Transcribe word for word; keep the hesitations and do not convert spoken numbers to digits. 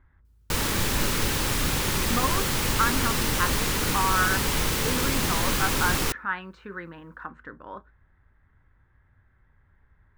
Most unhealthy habits are a result of us trying to remain comfortable.